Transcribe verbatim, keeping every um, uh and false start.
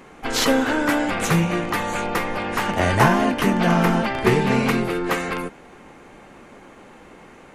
and I cannot believe